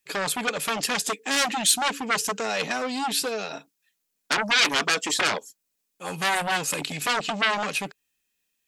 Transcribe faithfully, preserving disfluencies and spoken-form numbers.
Cast, we've got a fantastic Andrew Smith with us today. How are you, sir? I'm great. How about yourself? I'm very well, thank you. Thank you very much for